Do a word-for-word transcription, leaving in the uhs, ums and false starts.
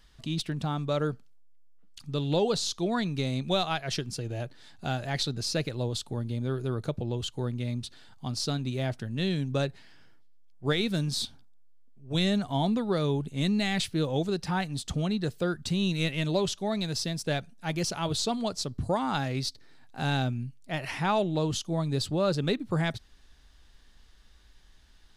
Eastern time butter. The lowest scoring game, well, I, I shouldn't say that. Uh, actually, the second lowest scoring game. There, there were a couple low scoring games on Sunday afternoon, but Ravens win on the road in Nashville over the Titans twenty to thirteen, and, and low scoring in the sense that I guess I was somewhat surprised um, at how low scoring this was, and maybe perhaps